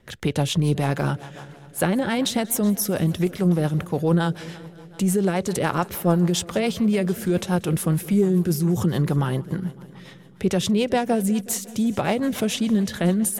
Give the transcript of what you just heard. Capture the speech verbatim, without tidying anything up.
Peter Schneeberger. Seine Einschätzung zur Entwicklung während Corona, diese leitet er ab von Gesprächen, die er geführt hat und von vielen Besuchen in Gemeinden. Peter Schneeberger sieht die beiden verschiedenen Trends